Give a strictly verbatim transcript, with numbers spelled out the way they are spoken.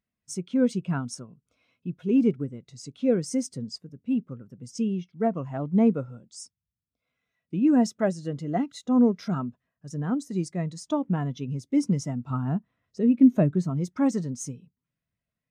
Security Council. He pleaded with it to secure assistance for the people of the besieged rebel-held neighborhoods. The U S President-elect Donald Trump has announced that he's going to stop managing his business empire so he can focus on his presidency.